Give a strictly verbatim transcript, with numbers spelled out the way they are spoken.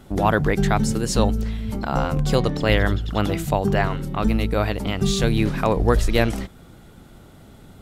water break trap, so this will um, kill the player when they fall down. I'm going to go ahead and show you how it works again.